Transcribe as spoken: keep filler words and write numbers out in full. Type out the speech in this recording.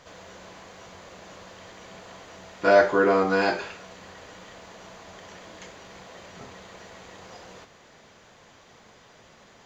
backward on that.